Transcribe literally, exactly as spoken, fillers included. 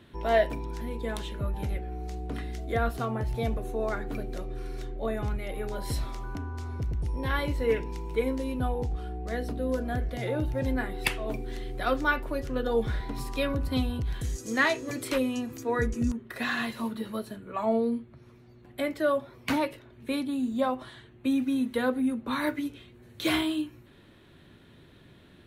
But I think y'all should go get it. Y'all saw my skin before I put the oil on it. It was nice. It didn't leave no residue or nothing. It was really nice. So that was my quick little skin routine, night routine for you guys. Hope this wasn't long. Until next video, B B W Barbie gang.